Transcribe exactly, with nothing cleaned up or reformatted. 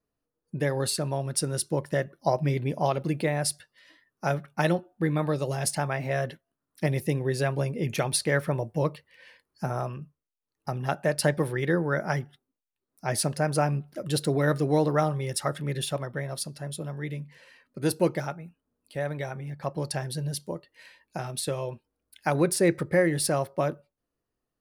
there were some moments in this book that made me audibly gasp. I, I don't remember the last time I had anything resembling a jump scare from a book. Um, I'm not that type of reader where I, I sometimes I'm just aware of the world around me. It's hard for me to shut my brain off sometimes when I'm reading, but this book got me. Kevin got me a couple of times in this book. Um, so I would say prepare yourself, but